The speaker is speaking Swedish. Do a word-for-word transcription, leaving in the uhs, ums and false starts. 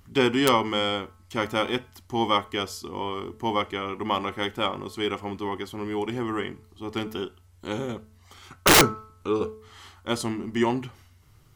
det du gör med karaktär ett påverkas och påverkar de andra karaktärerna och så vidare fram och tillbaka som de gjorde i Heavy Rain. Så att det inte äh, är som Beyond.